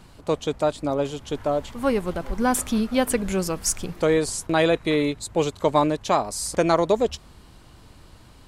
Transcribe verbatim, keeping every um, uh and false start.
To czytać, należy czytać. Wojewoda podlaski Jacek Brzozowski. To jest najlepiej spożytkowany czas. Te narodowe